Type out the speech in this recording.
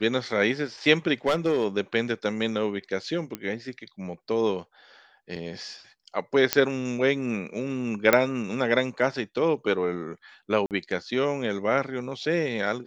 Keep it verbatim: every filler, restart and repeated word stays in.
bienes raíces, siempre y cuando depende también la ubicación, porque ahí sí que como todo es, ah, puede ser un buen, un gran, una gran casa y todo, pero el- la ubicación, el barrio, no sé, al-